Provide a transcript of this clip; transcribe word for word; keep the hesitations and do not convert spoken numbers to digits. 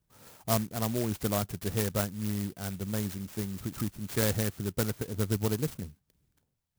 Um, and I'm always delighted to hear about new and amazing things which we can share here for the benefit of everybody listening.